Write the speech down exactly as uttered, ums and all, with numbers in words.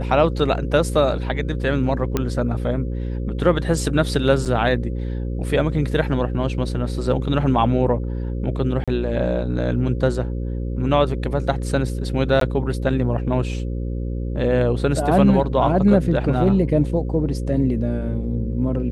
حلاوته، لا انت يا اسطى الحاجات دي بتتعمل مره كل سنه، فاهم؟ بتروح بتحس بنفس اللذه عادي. وفي اماكن كتير احنا ما رحناش، مثلا يا اسطى زي ممكن نروح المعموره، ممكن نروح ال- ال- المنتزه، ونقعد في الكافيه تحت سان است- اسمه ايه ده، كوبري ستانلي ما رحناش. اه وسان ستيفانو قعدنا برضو قعدنا في اعتقد الكافيه احنا. اللي كان فوق كوبري ستانلي ده المرة